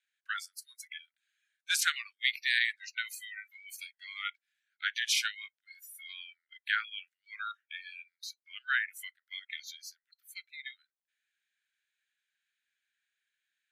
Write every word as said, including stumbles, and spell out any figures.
presents once again. This time on a weekday, and there's no food involved, thank God. I did show up with um, a gallon of water, and I'm ready to fucking podcast. I said, what the fuck are you doing?